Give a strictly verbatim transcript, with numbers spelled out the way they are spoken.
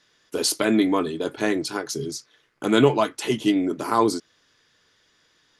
they're spending money, they're paying taxes, and they're not like taking the houses